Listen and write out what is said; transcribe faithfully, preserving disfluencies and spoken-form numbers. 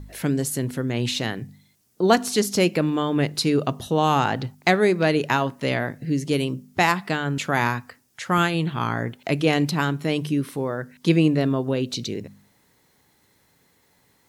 from this information. Let's just take a moment to applaud everybody out there who's getting back on track, trying hard. Again, Tom, thank you for giving them a way to do that.